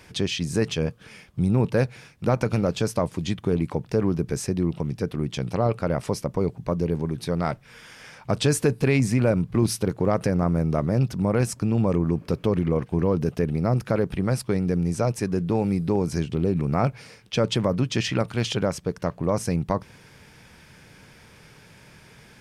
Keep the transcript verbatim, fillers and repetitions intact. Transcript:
și zece minute, dată când acesta a fugit cu elicopterul de pe sediul Comitetului Central, care a fost apoi ocupat de revoluționari. Aceste trei zile în plus trecurate în amendament măresc numărul luptătorilor cu rol determinant care primesc o indemnizație de două mii douăzeci de lei lunar, ceea ce va duce și la creșterea spectaculoasă impact